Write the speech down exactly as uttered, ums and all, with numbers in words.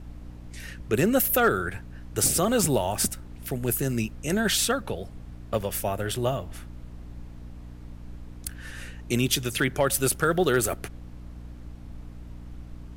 But in the third, the son is lost from within the inner circle of a father's love. In each of the three parts of this parable, there is a